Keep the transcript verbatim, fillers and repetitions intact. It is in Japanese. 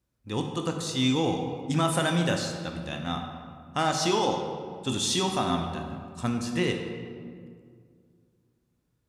で、オットタクシーを今更見出したみたいな話をちょっとしようかなみたいな感じで